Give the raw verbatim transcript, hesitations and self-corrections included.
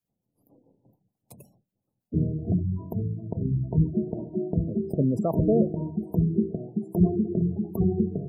Trim this off a bit.